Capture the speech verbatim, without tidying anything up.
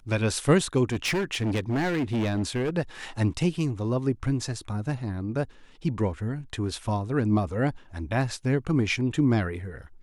"Let us first go to church and get married," he answered, and taking the lovely princess by the hand, he brought her to his father and mother, and asked their permission to marry her.